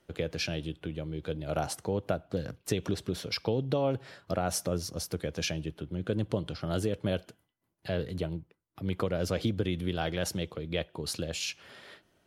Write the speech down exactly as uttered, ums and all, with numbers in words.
tökéletesen együtt tudjon működni a Rust kód, tehát C plusz pluszos kóddal a Rust az, az tökéletesen együtt tud működni, pontosan azért, mert egy ilyen, amikor ez a hibrid világ lesz, még hogy Gecko slash